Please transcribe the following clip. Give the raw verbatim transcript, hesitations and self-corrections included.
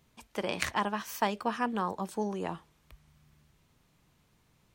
Edrych ar fathau gwahanol o fwlio.